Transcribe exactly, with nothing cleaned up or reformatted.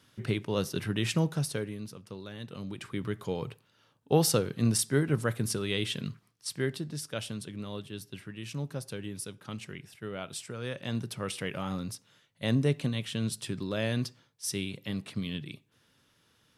people as the traditional custodians of the land on which we record. Also, in the spirit of reconciliation, Spirited Discussions acknowledges the traditional custodians of country throughout Australia and the Torres Strait Islands, and their connections to land, sea, and community.